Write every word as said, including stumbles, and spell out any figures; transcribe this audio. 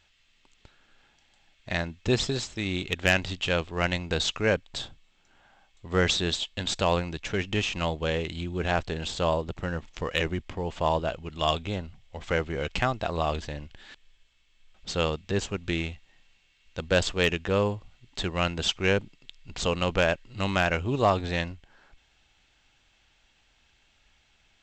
And this is the advantage of running the script versus installing the traditional way. You would have to install the printer for every profile that would log in, or for every account that logs in. So this would be the best way to go to run the script. So no, bat, no matter who logs in,